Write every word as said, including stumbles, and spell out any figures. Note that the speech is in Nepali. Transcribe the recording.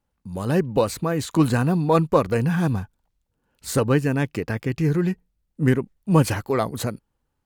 मलाई बसमा स्कुल जान मन पर्दैन, आमा। सबैजना केटाकेटीहरूले मेरो मजाक उडाउँछन्।